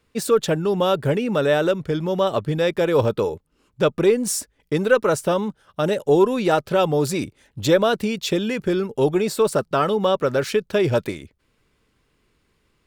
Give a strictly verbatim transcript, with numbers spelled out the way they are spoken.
ઓગણીસસો છન્નુમાં ઘણી મલયાલમ ફિલ્મોમાં અભિનય કર્યો હતો, ધ પ્રિન્સ, ઇન્દ્રપ્રસ્થમ અને ઓરુ યાથ્રામોઝી, જેમાંથી છેલ્લી ફિલ્મ ઓગણીસસો સત્તાણુંમાં પ્રદર્શિત થઈ હતી.